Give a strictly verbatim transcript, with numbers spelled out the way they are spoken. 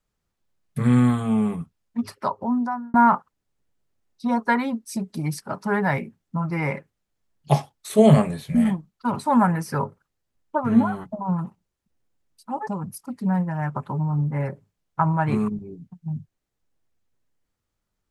うーん。ちょっと温暖な日当たり地域でしか取れないので、あ、そうなんですね。うん、そう、そうなんですよ。多分な、うん。うん、多分作ってないんじゃないかと思うんで、あんまり。うん。うん